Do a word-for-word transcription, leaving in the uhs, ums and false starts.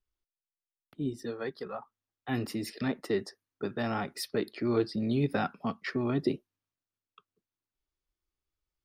He's a regular, and he's connected, but then I expect you already knew that much already.